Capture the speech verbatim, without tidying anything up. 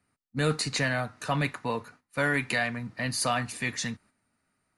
Multi-genre, comic book, furry gaming, and science fiction.